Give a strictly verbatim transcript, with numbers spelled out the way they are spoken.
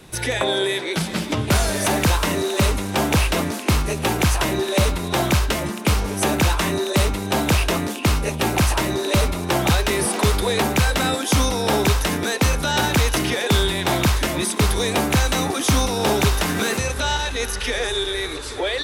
تكلم سبعلم تتعلم سبعلم تتعلم هنسكت وانت موجود ما نرضى نتكلم نسكت وانت موجود ما نرضى نتكلم.